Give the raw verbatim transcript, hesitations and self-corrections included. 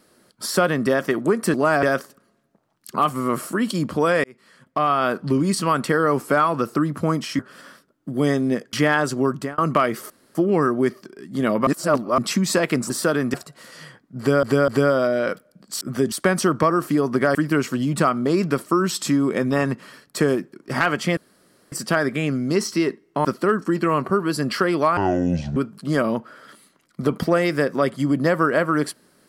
sudden death. It went to death off of a freaky play. Uh, Luis Montero fouled the three-point shooter when Jazz were down by four with, you know, about two seconds. The sudden death. The the the the Spencer Butterfield, the guy free throws for Utah, made the first two, and then to have a chance to tie the game, missed it on the third free throw on purpose. And Trey Lyles with, you know, the play that like you would never ever expect